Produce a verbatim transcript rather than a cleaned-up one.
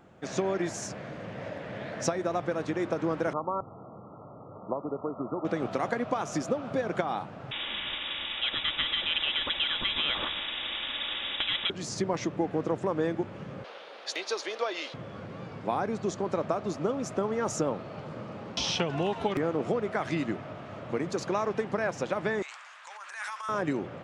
Defensores. Saída lá pela direita do André Ramalho. Logo depois do jogo tem o troca de passes. Não perca. Se machucou contra o Flamengo. Corinthians vindo aí. Vários dos contratados não estão em ação. Chamou o coreano Rony Carrilho. Corinthians, claro, tem pressa. Já vem com o André Ramalho.